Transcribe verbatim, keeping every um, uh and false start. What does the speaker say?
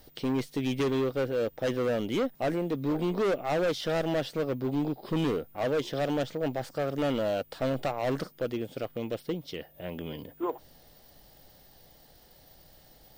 кеңестик идеологияга пайдаланды, э? Ал енді бүгінгі абай шығармашылығы, бүгінгі күні абай шығармашылығын басқа қырынан таныта алдық па деген сұрақпен бастайыншы әңгімені. Жоқ.